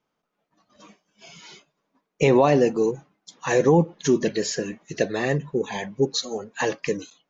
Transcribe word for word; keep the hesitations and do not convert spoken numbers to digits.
A while ago, I rode through the desert with a man who had books on alchemy.